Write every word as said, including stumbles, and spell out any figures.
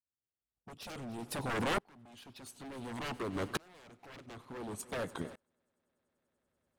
У червні цього року більша частина Європи накрила рекордна хвиля спеки.